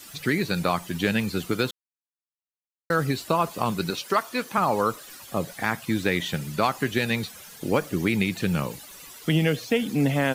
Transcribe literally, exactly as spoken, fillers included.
And Doctor Jennings is with us to share his thoughts on the destructive power of accusation. Doctor Jennings, what do we need to know? Well, you know, Satan has